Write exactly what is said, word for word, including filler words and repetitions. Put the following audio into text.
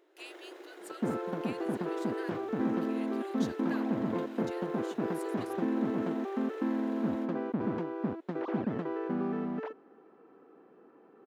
Gaming consoles four K रिझोल्यूशनात खेळ खेळूंक शकता हाचेर विश्वासच बसना.